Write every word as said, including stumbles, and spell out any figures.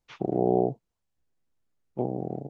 faut, faut,